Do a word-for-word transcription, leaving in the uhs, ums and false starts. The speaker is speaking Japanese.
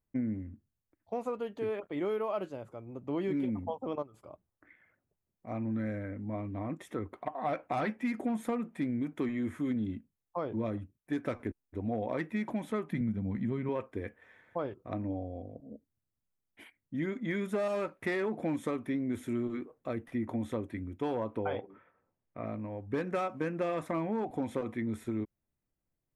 うん。コンサルといってで、やっぱいろいろあるじゃないですか。どういう系のコンうん。サルなんですか？あのね、まあ、なんて言ったら、あ、アイティー コンサルティングというふうにはい。は言ってたけども、アイティー コンサルティングでもいろいろあって、はい。あの、ユ、ユーザー系をコンサルティングする アイティー コンサルティングと、あと、はい。あの、ベンダー、ベンダーさんをコンサルティングする